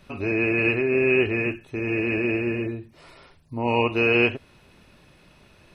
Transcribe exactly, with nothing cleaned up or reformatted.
Mode